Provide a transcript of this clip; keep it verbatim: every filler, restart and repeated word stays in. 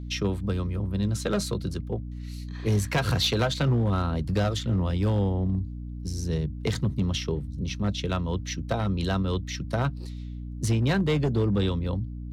שוב ביום יום, וננסה לעשות את זה פה. אז ככה, השאלה שלנו, האתגר שלנו היום, זה איך נותנים משוב. זה נשמעת שאלה מאוד פשוטה, מילה מאוד פשוטה. זה עניין די גדול ביום יום.